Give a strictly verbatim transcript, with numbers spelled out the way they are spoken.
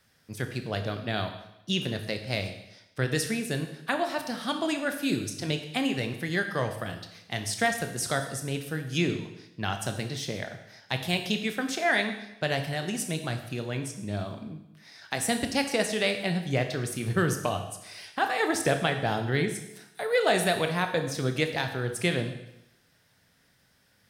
for people I don't know, even if they pay. For this reason, I will have to humbly refuse to make anything for your girlfriend and stress that the scarf is made for you, not something to share. I can't keep you from sharing, but I can at least make my feelings known. I sent the text yesterday and have yet to receive a response. Have I ever stepped my boundaries? I realize that what happens to a gift after it's given